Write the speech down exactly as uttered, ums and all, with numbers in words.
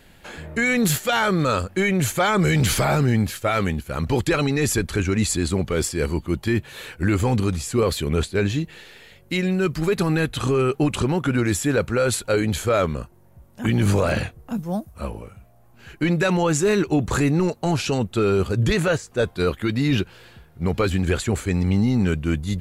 Une femme, une femme, une femme, une femme, une femme. Pour terminer cette très jolie saison passée à vos côtés, le vendredi soir sur Nostalgie, il ne pouvait en être autrement que de laisser la place à une femme. Ah une vraie. Ah bon ? Ah ouais. Une damoiselle au prénom enchanteur, dévastateur, que dis-je ? Non pas une version féminine de Didi